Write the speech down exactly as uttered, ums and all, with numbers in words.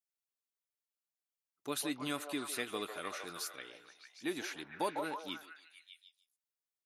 После дневки у всех было хорошее настроение. Люди шли бодро и